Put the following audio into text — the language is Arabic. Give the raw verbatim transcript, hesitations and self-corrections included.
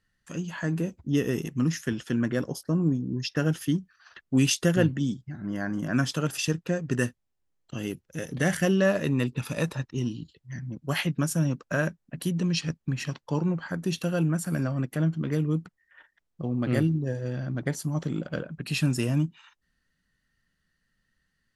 في اي حاجه ي- ملوش في في المجال اصلا، وي- ويشتغل فيه ويشتغل مم. بيه. يعني يعني انا اشتغل في شركه بده. طيب آه، ده خلى ان الكفاءات هتقل. يعني واحد مثلا يبقى اكيد ده مش هت مش هتقارنه بحد يشتغل مثلا، لو هنتكلم في مجال الويب او مم. مجال آه، مجال صناعه الابلكيشنز يعني.